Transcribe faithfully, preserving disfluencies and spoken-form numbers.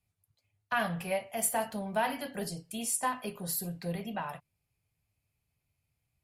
Anche è stato un valido progettista e costruttore di barche.